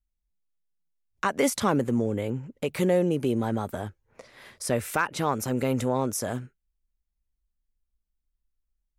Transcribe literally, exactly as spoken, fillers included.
At this time of the morning, it can only be my mother, so fat chance I'm going to answer.